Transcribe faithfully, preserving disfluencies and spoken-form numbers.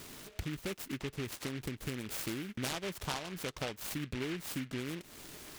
prefix equal to a string containing C. Now those columns are called C blue, C green,